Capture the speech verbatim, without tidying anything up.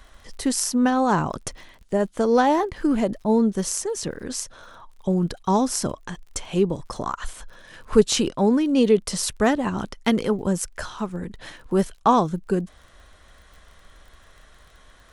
to smell out that the lad who had owned the scissors owned also a tablecloth, which he only needed to spread out, and it was covered with all the good